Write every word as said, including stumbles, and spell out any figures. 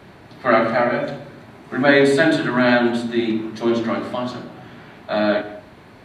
for our carrier remains centred around the Joint Strike Fighter. Uh,